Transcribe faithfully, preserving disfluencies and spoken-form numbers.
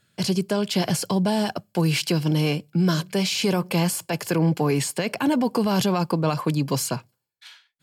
Ředitel ČSOB pojišťovny, máte široké spektrum pojistek, anebo kovářová kobyla chodí bosa?